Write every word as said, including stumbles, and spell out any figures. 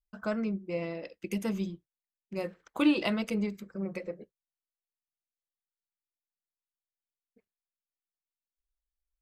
فكرني ب- بجاتافي. بجد كل الأماكن دي بتفكرني بجاتافي.